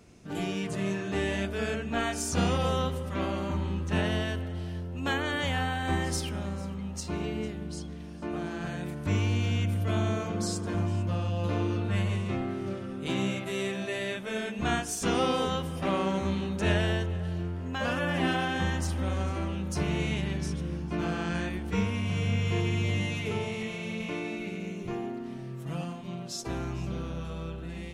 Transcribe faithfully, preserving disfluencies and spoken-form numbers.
He delivered my soul from death, my eyes from tears, my feet from stumbling. He delivered my soul from death, my eyes from tears, my feet from stumbling.